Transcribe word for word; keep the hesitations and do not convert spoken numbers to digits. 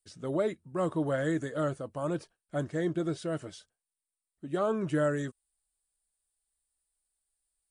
The weight broke away the earth upon it, and came to the surface. Young Jerry